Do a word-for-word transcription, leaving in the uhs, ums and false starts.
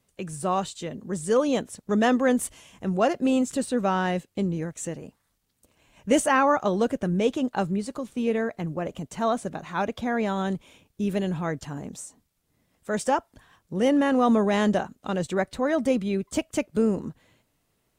exhaustion, resilience, remembrance, and what it means to survive in New York City. This hour, a look at the making of musical theater and what it can tell us about how to carry on even in hard times. First up, Lin-Manuel Miranda on his directorial debut, Tick, Tick, Boom.